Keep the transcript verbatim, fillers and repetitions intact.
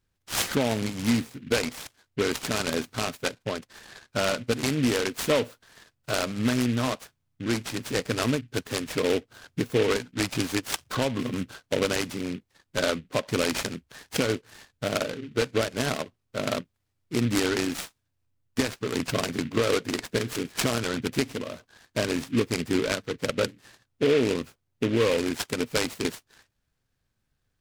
strong youth base, whereas China has passed that point. Uh, but India itself uh, may not reach its economic potential before it reaches its problem of an aging uh, population. So, uh, but right now, uh, India is desperately trying to grow at the expense of China in particular, and is looking to Africa. But all of the world is going to face this